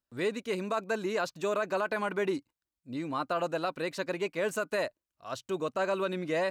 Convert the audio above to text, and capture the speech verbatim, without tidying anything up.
ವೇದಿಕೆ ಹಿಂಭಾಗ್ದಲ್ಲಿ ಅಷ್ಟ್ ಜೋರಾಗ್ ಗಲಾಟೆ ಮಾಡ್ಬೇಡಿ. ನೀವ್ ಮಾತಾಡೋದೆಲ್ಲ ಪ್ರೇಕ್ಷಕರಿಗೆ ಕೇಳ್ಸತ್ತೆ, ಅಷ್ಟೂ ಗೊತ್ತಾಗಲ್ವಾ ನಿಮ್ಗೆ?